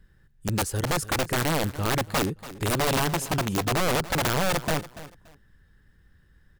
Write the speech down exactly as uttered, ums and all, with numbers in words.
இந்த சர்வீஸ் கடைக்காரன் என் காருக்கு தேவையில்லாத சில எதுவும் ஓட்டுறதா இருக்கும்.